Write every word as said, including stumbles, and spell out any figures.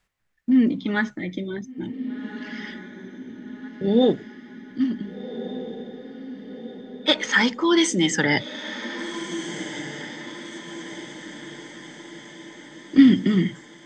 うん、行きました、行きました。おお。うんうん。え、最高ですね、それ。うんうん。